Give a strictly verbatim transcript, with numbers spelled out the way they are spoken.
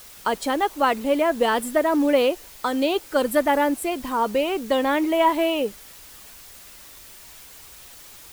अचानक वाढलेल्या व्याजदरामुळे अनेक कर्जदारांचे धाबे दणाणले आहे.